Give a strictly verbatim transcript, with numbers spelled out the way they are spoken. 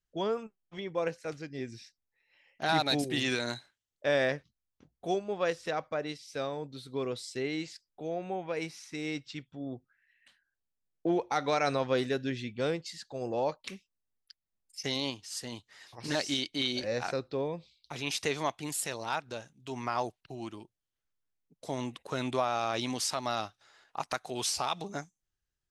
quando eu vim embora dos Estados Unidos. Ah, na Tipo, despedida, né? é, como vai ser a aparição dos Goroseis, como vai ser, tipo, o, agora a nova Ilha dos Gigantes com o Loki. Sim, sim. Né, Nossa, E, e essa a, eu tô. a gente teve uma pincelada do mal puro quando, quando a Imo-sama atacou o Sabo, né?